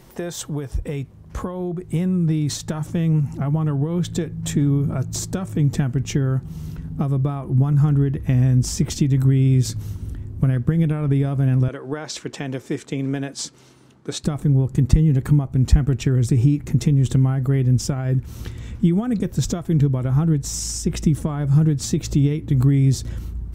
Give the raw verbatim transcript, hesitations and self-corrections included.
this with a probe in the stuffing. I want to roast it to a stuffing temperature of about one hundred sixty degrees. When I bring it out of the oven and let it rest for ten to fifteen minutes, the stuffing will continue to come up in temperature as the heat continues to migrate inside. You want to get the stuffing to about one hundred sixty-five, one hundred sixty-eight degrees